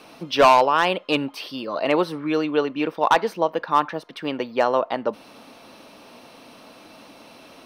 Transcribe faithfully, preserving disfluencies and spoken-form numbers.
jawline in teal, and it was really, really beautiful. I just love the contrast between the yellow and the